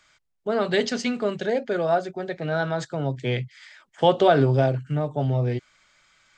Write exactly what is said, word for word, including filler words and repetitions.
Bueno, de hecho sí encontré, pero haz de cuenta que nada más como que foto al lugar, ¿no? Como de